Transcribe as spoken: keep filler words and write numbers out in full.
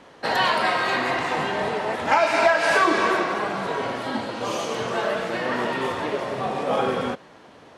How's he got students?